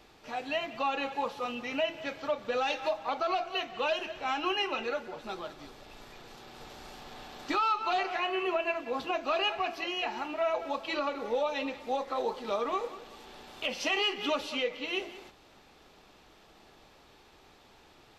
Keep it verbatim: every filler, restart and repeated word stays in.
खाले गरेको सन्धि नै त्यत्रो बेलायतको अदालतले गैर कानुनी भनेर घोषणा गरिदियो। त्यो गैर कानुनी भनेर घोषणा गरेपछि हाम्रा वकिलहरू हो अनि कोका वकिलहरू यसरी जोसिए कि